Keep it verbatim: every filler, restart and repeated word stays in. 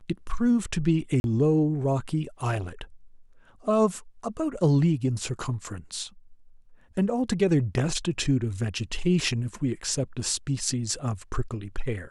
It proved to be a low rocky islet of about a league in circumference, and altogether destitute of vegetation if we except a species of prickly pear.